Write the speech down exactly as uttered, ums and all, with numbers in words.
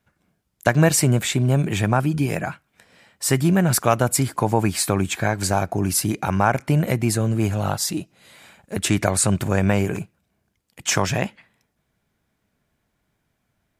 Takmer si nevšimnem, že ma vydiera. Sedíme na skladacích kovových stoličkách v zákulisí a Martin Edison vyhlási: Čítal som tvoje maily. Čože?